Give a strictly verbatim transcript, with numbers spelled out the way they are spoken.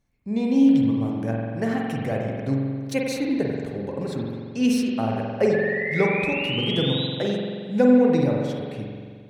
ꯅꯤꯅꯦꯒꯤ ꯃꯃꯥꯡꯗ ꯅꯍꯥꯛꯀꯤ ꯒꯥꯔꯤ ꯑꯗꯨ ꯆꯦꯛꯁꯤꯟꯗꯅ ꯊꯧꯕ ꯑꯃꯁꯨꯡ ꯏ ꯁꯤ ꯑꯥꯔꯗ ꯑꯩ ꯂꯧꯊꯣꯛꯈꯤꯕꯒꯤꯗꯃꯛ ꯑꯩ ꯅꯉꯣꯟꯗ ꯌꯥꯝꯅ ꯁꯥꯎꯈꯤ꯫